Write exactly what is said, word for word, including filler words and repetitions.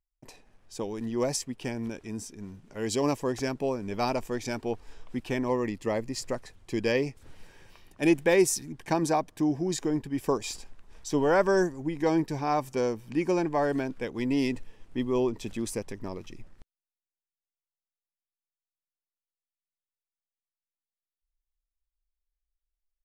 So in U S we can, in, in Arizona for example, in Nevada for example, we can already drive this truck today. And it basically comes up to who's going to be first. So wherever we're going to have the legal environment that we need, we will introduce that technology.